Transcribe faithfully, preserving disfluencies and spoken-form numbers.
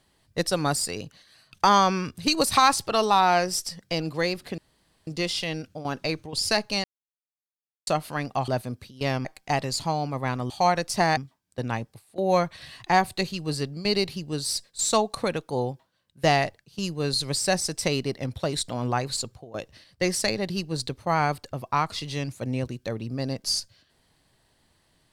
It's a must-see. Um, he was hospitalized in grave condition on April second, suffering eleven p.m. at his home around a heart attack the night before. After he was admitted, he was so critical that he was resuscitated and placed on life support. They say that he was deprived of oxygen for nearly thirty minutes.